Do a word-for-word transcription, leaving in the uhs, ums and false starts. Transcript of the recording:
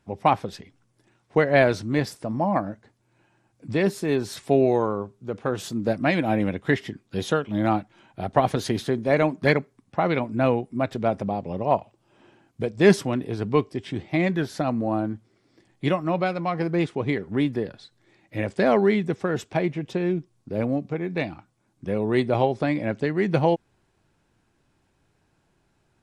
well, prophecy. Whereas miss the mark, this is for the person that maybe not even a Christian. They're certainly not a prophecy student. They don't, they don't, probably don't know much about the Bible at all. But this one is a book that you hand to someone. You don't know about the mark of the beast? Well, here, read this. And if they'll read the first page or two, they won't put it down. They'll read the whole thing. And if they read the whole